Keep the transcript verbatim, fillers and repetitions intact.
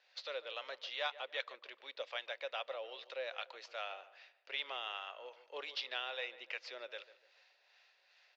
La storia della magia abbia contribuito a Find a Cadabra oltre a questa prima originale indicazione del...